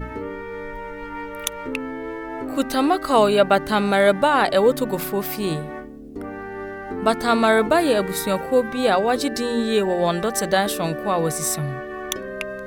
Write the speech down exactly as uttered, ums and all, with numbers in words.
Kutamaka ya Batamareba e wotogofo fie. Batamareba ye abusuakuo bi a wagye din yie wo wondoteda hwonko a wasisam.